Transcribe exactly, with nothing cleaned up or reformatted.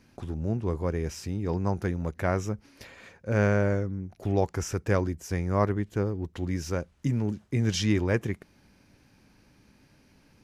do mundo, agora é assim, ele não tem uma casa, uh, coloca satélites em órbita, utiliza energia elétrica.